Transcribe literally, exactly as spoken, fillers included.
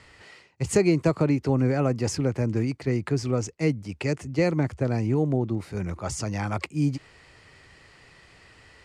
Egy szegény takarítónő eladja születendő ikrei közül az egyiket gyermektelen, jómódú főnökasszonyának, így